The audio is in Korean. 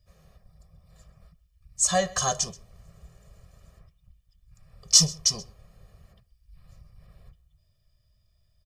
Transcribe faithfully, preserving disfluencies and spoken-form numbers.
살가죽, 죽죽.